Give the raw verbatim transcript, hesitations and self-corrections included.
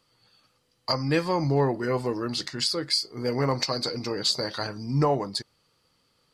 I'm never more aware of a room's acoustics than when I'm trying to enjoy a snack I have no one to.